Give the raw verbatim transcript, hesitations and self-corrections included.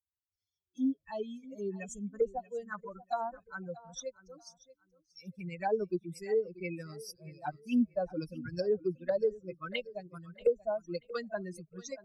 Y ahí eh, las empresas pueden aportar a los proyectos. En general lo que sucede es que los eh, artistas o los emprendedores culturales se conectan con empresas, les cuentan de sus proyectos.